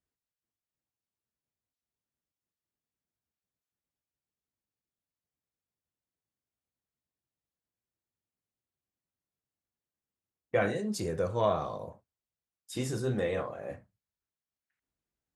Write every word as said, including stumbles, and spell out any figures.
感恩节的话哦，其实是没有哎。